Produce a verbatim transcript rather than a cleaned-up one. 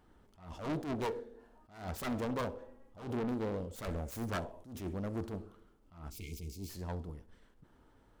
啊，好多嘅啊上漲到好多呢個細浪虎豹都住過呢活動啊，蛇蛇是是好多呀。